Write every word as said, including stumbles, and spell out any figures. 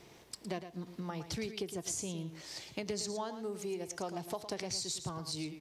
that my three kids have seen. And there's one movie that's called La Forteresse Suspendue.